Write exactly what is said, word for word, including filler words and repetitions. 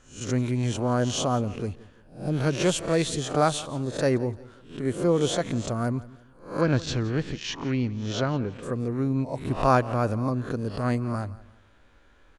drinking his wine silently, and had just placed his glass on the table to be filled a second time, when a terrific scream resounded from the room occupied by the monk and the dying man.